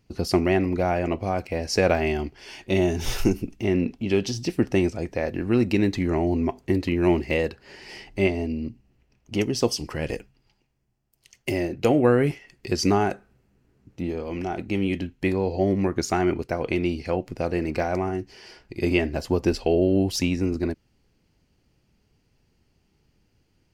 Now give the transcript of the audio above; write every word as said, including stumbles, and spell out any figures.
because some random guy on a podcast said I am, and and you know, just different things like that. To really get into your own into your own head and give yourself some credit. And don't worry, it's not, you know, I'm not giving you the big old homework assignment without any help, without any guideline. Again, that's what this whole season is going to